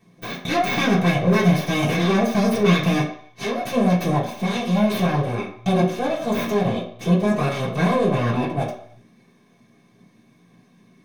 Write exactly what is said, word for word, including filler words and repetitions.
Have to celebrate Mother's Day in Yourface Market. I want to live to look five years younger. In a clinical study, people that have body water with